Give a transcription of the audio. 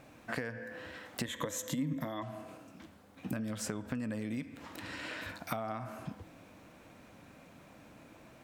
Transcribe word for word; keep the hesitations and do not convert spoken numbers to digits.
těžkostí a neměl se úplně nejlíp. A